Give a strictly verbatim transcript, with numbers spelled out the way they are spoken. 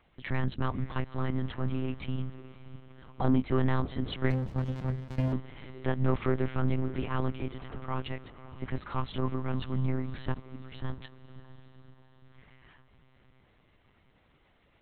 the Trans Mountain Pipeline in twenty eighteen, only to announce in spring twenty twenty-two that no further funding would be allocated to the project because cost overruns were nearing seventy percent.